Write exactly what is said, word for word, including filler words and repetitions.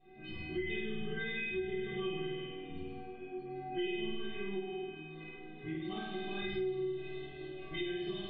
We give you praise, we give you glory. We honor you, we magnify you, we exalt